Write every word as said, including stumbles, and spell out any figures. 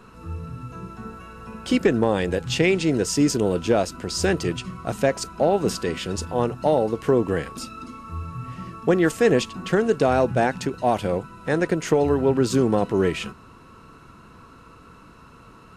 Keep in mind that changing the seasonal adjust percentage affects all the stations on all the programs. When you're finished, turn the dial back to auto and the controller will resume operation.